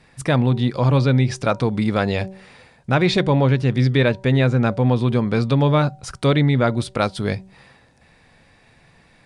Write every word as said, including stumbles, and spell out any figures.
ľudí ohrozených stratou bývania. Navyše pomôžete vyzbierať peniaze na pomoc ľuďom bez domova, s ktorými Vagus pracuje.